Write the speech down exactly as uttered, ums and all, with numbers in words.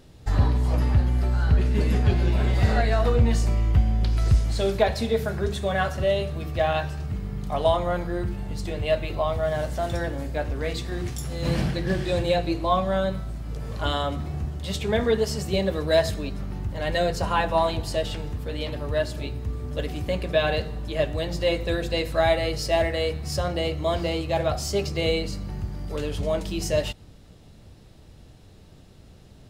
Alright, y'all, who are we missing? So we've got two different groups going out today. We've got our long run group who's doing the upbeat long run out of Thunder, and then we've got the race group. And the group doing the upbeat long run. Um, just remember, this is the end of a rest week. And I know it's a high volume session for the end of a rest week, but if you think about it, you had Wednesday, Thursday, Friday, Saturday, Sunday, Monday. You got about six days where there's one key session.